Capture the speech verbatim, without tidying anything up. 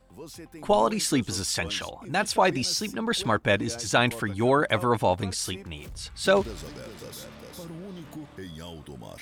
Quality sleep is essential, and that's why the Sleep Number Smart Bed is designed for your ever-evolving sleep needs. So,